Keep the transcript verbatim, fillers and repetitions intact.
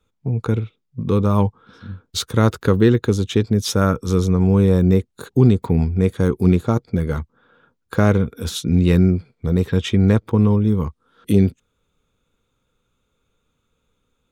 bom kar dodal. Skratka, velika začetnica zaznamuje nek unikum, nekaj unikatnega, kar je na nek način neponovljivo. In